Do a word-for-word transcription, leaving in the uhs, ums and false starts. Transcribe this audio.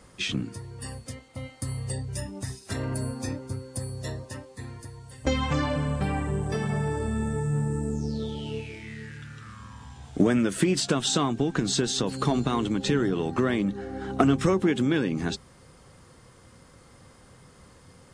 When the feedstuff sample consists of compound material or grain, an appropriate milling has